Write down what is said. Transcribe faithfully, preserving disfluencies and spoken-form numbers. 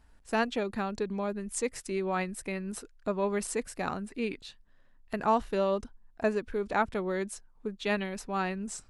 Sancho counted more than sixty wineskins of over six gallons each, and all filled, as it proved afterwards, with generous wines.